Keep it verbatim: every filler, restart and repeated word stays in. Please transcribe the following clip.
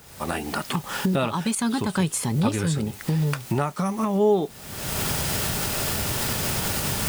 はないんだと。だから安倍さんが高市さんにそういうふうに、うん、仲間を